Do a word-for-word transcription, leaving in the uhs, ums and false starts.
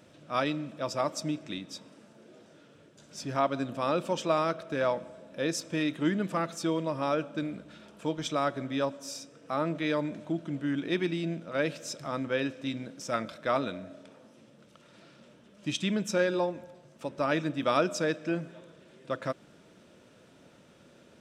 ein Ersatzmitglied. Sie haben den Wahlvorschlag der S P-Grünen-Fraktion erhalten. Vorgeschlagen wird Angern Guggenbühl-Evelyn, Rechtsanwältin Sankt Gallen. Die Stimmenzähler verteilen die Wahlzettel. Der